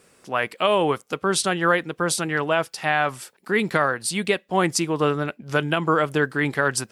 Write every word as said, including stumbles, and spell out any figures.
like, oh, if the person on your right and the person on your left have green cards, you get points equal to the, the number of their green cards that